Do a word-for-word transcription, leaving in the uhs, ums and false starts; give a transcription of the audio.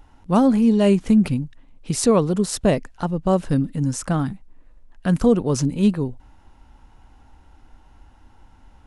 While he lay thinking, he saw a little speck up above him in the sky, and thought it was an eagle.